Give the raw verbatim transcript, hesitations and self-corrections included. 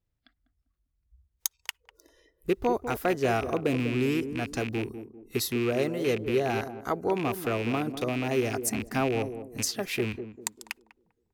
Bepɔ afagya ɔbanwuri na tabo esurai no yɛ bea a aboɔ mafra ɔmantɔ na yɛ atenka wɔ nsrahwɛ mu.